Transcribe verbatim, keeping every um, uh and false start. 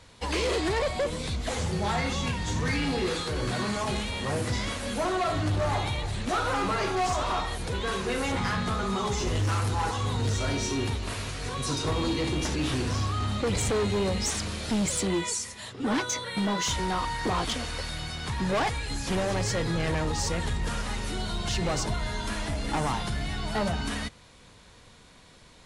Why is she treating me this way? I don't know. Right? What am I doing wrong? What am I doing wrong? Because women act on emotion and not logic. Precisely. It's a totally different species. They say we are species. What? Emotion, not logic. What? You know when I said Nana was sick? She wasn't. I lied. I know.